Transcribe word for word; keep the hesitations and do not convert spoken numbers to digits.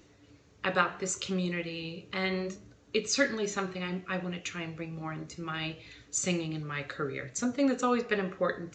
about this community, and it's certainly something I, I want to try and bring more into my singing and my career. It's something that's always been important